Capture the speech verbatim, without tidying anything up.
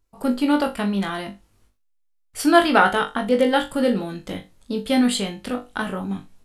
Ho continuato a camminare. Sono arrivata a Via dell'Arco del Monte, in pieno centro, a Roma.